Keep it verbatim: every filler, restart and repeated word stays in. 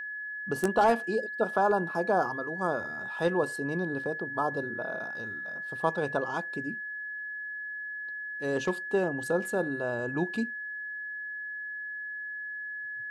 بس انت عارف ايه اكتر فعلا حاجة عملوها حلوة السنين اللي فاتوا بعد ال ال في فترة العك دي؟ آه، شفت مسلسل آه، لوكي.